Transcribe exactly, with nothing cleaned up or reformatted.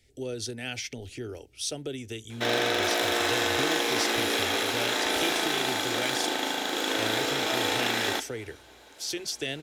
was a national hero, somebody that you know this country, that built this country, that patrioted the West, and ultimately hanged the traitor. Since then,